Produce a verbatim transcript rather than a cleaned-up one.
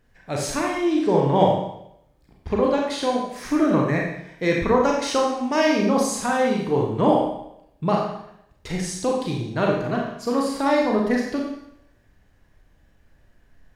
最後のプロダクションフルのね、プロダクション前の最後の、まあ、テスト期になるかな。その最後のテスト